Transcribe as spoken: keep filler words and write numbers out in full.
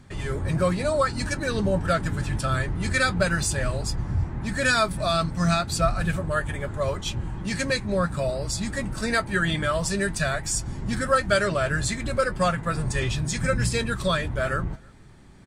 you and go, you know what, you could be a little more productive with your time. You could have better sales. You could have um, perhaps a, a different marketing approach. You can make more calls. You could clean up your emails and your texts. You could write better letters. You could do better product presentations. You could understand your client better.